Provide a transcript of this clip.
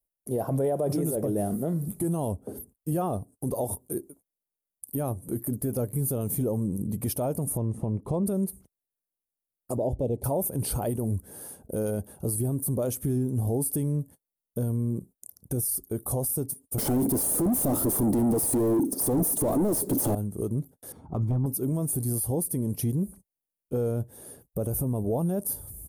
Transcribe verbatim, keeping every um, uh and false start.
Ja, haben wir ja bei Gesa gelernt, ne? Genau. Ja, und auch, äh, ja, da ging es ja dann viel um die Gestaltung von, von Content, aber auch bei der Kaufentscheidung. Äh, also wir haben zum Beispiel ein Hosting, ähm, das äh, kostet wahrscheinlich das Fünffache von dem, was wir sonst woanders bezahlen würden. Aber wir haben uns irgendwann für dieses Hosting entschieden, äh, bei der Firma Warnet.